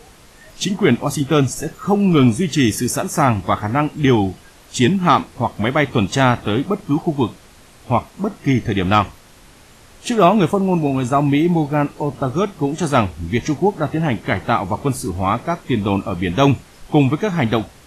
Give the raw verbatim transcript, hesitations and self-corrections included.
Chính quyền Washington sẽ không ngừng duy trì sự sẵn sàng và khả năng điều chiến hạm hoặc máy bay tuần tra tới bất cứ khu vực hoặc bất kỳ thời điểm nào. Trước đó, người phát ngôn Bộ Ngoại giao Mỹ Morgan Ortagus cũng cho rằng việc Trung Quốc đang tiến hành cải tạo và quân sự hóa các tiền đồn ở Biển Đông cùng với các hành động